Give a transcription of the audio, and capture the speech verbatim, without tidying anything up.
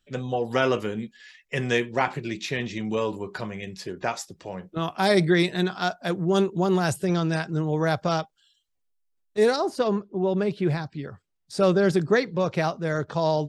them more relevant in the rapidly changing world we're coming into. That's the point. No, I agree. And uh, one, one last thing on that, and then we'll wrap up. It also will make you happier. So there's a great book out there called